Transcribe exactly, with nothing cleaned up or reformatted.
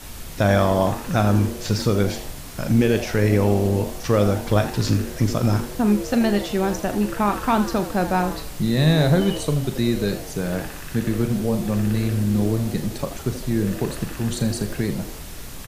They are um, for sort of uh, military or for other collectors and things like that. Some some military ones that we can't can't talk about. Yeah, how would somebody that uh, maybe wouldn't want their name known get in touch with you, and what's the process of creating a